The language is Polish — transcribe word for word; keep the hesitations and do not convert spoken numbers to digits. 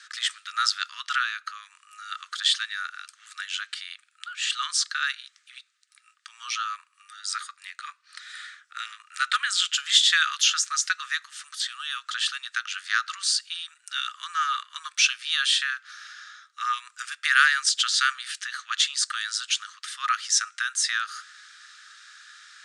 Dotkliśmy do nazwy Odra jako określenia głównej rzeki no, Śląska i, i Pomorza Zachodniego. Natomiast rzeczywiście od szesnastego wieku funkcjonuje określenie także wiadrus i ona, ono przewija się, wypierając czasami w tych łacińskojęzycznych utworach i sentencjach